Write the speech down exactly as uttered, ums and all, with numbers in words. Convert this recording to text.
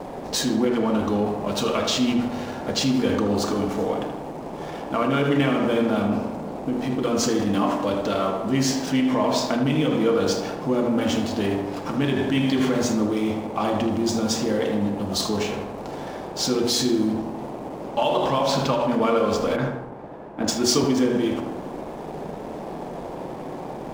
to where they want to go or to achieve achieve their goals going forward. Now I know every now and then um, people don't say it enough, but uh, these three profs and many of the others who I haven't mentioned today have made a big difference in the way I do business here in Nova Scotia. So to all the profs who taught me while I was there, and to the Sophie's M B A